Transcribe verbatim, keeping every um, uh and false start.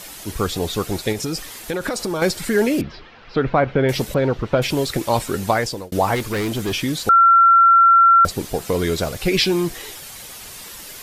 and personal circumstances and are customized for your needs. Certified financial planner professionals can offer advice on a wide range of issues like investment portfolios allocation,